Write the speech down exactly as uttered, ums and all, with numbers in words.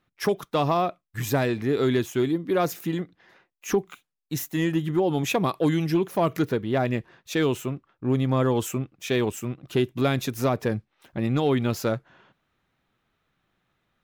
çok daha güzeldi, öyle söyleyeyim. Biraz film çok istenildiği gibi olmamış ama oyunculuk farklı tabii. Yani şey olsun, Rooney Mara olsun, şey olsun, Cate Blanchett zaten hani ne oynasa